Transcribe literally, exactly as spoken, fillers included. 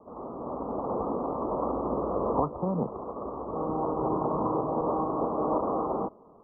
Or can it?